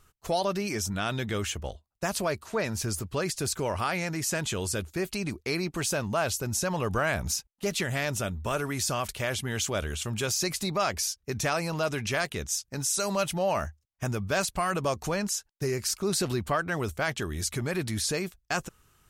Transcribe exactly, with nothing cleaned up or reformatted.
Quality is non-negotiable. That's why Quince is the place to score high-end essentials at fifty to eighty percent less than similar brands. Get your hands on buttery soft cashmere sweaters from just sixty bucks, Italian leather jackets, and so much more. And the best part about Quince, they exclusively partner with factories committed to safe, ethical...